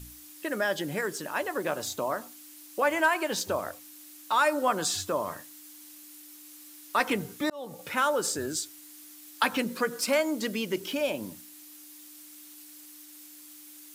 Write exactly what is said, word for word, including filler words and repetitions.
You can imagine Herod said, I never got a star. Why didn't I get a star? I want a star. I can build palaces. I can pretend to be the king.